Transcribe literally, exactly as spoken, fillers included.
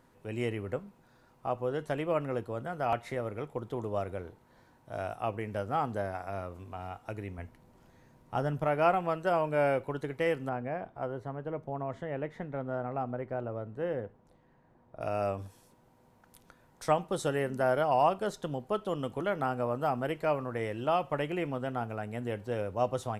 வெளியேறிவிடும். அப்போது தலிபான்களுக்கு வந்து அந்த ஆட்சியை அவர்கள் கொடுத்து விடுவார்கள் அப்படின்றது தான் அந்த அக்ரிமெண்ட். அதன் பிரகாரம் வந்து அவங்க கொடுத்துக்கிட்டே இருந்தாங்க. அது சமயத்தில் போன வருஷம் எலெக்ஷன் இருந்ததுனால அமெரிக்காவில் வந்து ட்ரம்ப் சொல்லியிருந்தார், ஆகஸ்ட் முப்பத்தொன்றுக்குள்ளே நாங்கள் வந்து அமெரிக்காவினுடைய எல்லா படைகளையும் வந்து நாங்கள் அங்கேருந்து எடுத்து வாபஸ் வாங்கி